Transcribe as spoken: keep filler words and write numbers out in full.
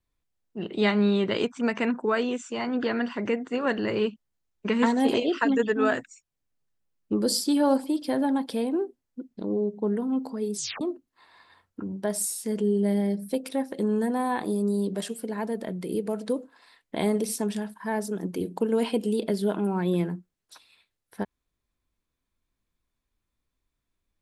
يعني لقيتي مكان كويس يعني بيعمل الحاجات دي ولا ايه؟ انا جهزتي ايه لقيت لحد مكان. دلوقتي؟ بصي، هو في كذا مكان وكلهم كويسين. بس الفكرة في ان انا يعني بشوف العدد قد ايه برضو، لان انا لسه مش عارفة هعزم قد ايه. كل واحد ليه اذواق معينة.